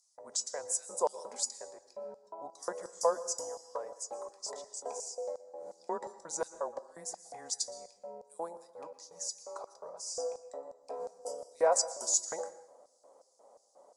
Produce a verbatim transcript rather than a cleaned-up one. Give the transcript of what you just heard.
which transcends all understanding, will guard your hearts and your minds in Christ Jesus. Lord, we present our worries and fears to you, knowing that your peace will cover us. We ask for the strength